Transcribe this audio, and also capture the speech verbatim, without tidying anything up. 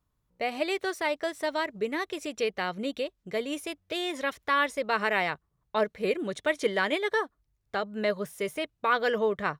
पहले तो साइकिल सवार बिना किसी चेतावनी के गली से तेज रफ्तार से बाहर आया और फिर मुझ पर चिल्लाने लगा, तब मैं गुस्से से पागल हो उठा।